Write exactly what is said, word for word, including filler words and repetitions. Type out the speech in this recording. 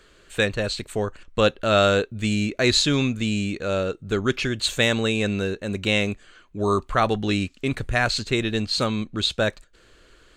Fantastic Four, but uh, the I assume the uh, the Richards family and the and the gang were probably incapacitated in some respect.